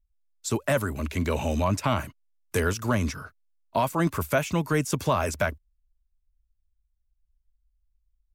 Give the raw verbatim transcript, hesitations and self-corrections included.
so everyone can go home on time. There's Grainger, offering professional-grade supplies back